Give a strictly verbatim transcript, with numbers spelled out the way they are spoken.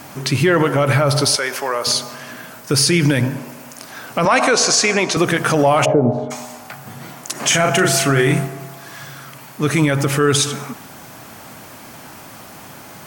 to hear what God has to say for us this evening. I'd like us this evening to look at Colossians chapter three, looking at the first